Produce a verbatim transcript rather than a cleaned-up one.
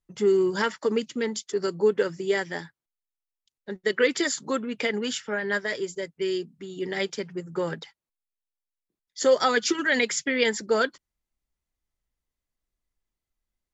to have commitment to the good of the other. And the greatest good we can wish for another is that they be united with God. So our children experience God